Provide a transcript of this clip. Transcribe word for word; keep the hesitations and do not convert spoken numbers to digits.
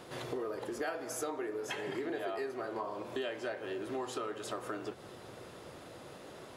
we're like, there's got to be somebody listening, even if yeah. it is my mom. Yeah, exactly. It was more so just our friends.